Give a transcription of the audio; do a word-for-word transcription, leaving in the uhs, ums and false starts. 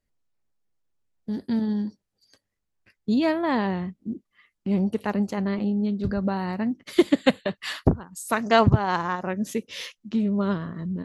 Mm-mm. Iyalah, yang kita rencanainnya juga bareng. Masa nggak bareng sih? Gimana?